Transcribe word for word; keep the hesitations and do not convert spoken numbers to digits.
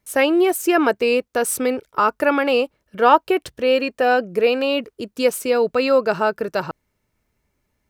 सैन्यस्य मते तस्मिन् आक्रमणे रॉकेट् प्रेरित ग्रेनेड् इत्यस्य उपयोगः कृतः।